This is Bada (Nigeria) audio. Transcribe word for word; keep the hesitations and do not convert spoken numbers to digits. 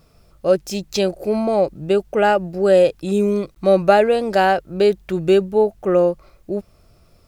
Otichen kumo bekula bue iun, mo balue nga betu beboklo.